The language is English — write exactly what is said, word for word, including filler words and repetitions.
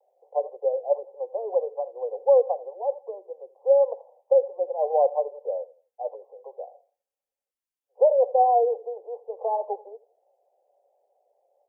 Party today every single day, whether it's on your way to work, on your lunch break, in the gym. Thank you for making our part of your day every single day. Joining us now is the Houston Chronicle beat